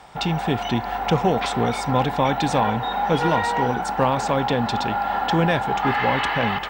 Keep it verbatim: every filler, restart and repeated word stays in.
nineteen fifty to Hawksworth's modified design has lost all its brass identity to an effort with white paint.